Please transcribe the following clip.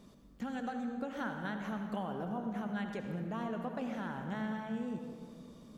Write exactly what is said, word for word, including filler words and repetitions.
ถ้างั้นตอนนี้มึงก็หางานทำก่อนแล้วพอมึงทำงานเก็บเงินได้แล้วก็ไปหาไง